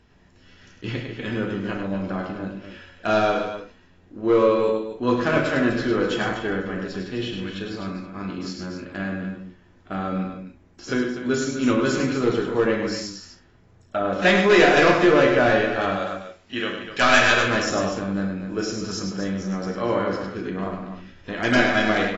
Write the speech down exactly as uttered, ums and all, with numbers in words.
it ended up being kind of a long document, uh, will will kind of turn into a chapter of my dissertation, which is on, on Eastman. And um, so listen, you know, listening to those recordings, uh, thankfully I don't feel like I uh, you know got ahead of myself and then listened to some things and I was like, oh, I was completely wrong. I meant I might